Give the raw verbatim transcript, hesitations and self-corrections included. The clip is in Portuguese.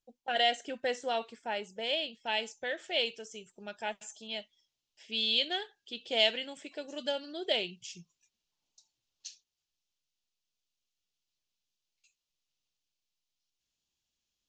Parece que o pessoal que faz bem faz perfeito, assim, fica uma casquinha fina que quebra e não fica grudando no dente.